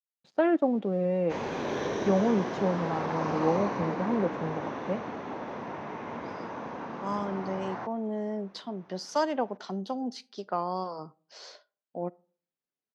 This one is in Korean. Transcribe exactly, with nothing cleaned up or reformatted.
몇 살 정도에 영어 유치원이나 아니면 뭐 영어 공부하는 게 좋은 것 같아? 아 근데 이거는 참 몇 살이라고 단정 짓기가 어렵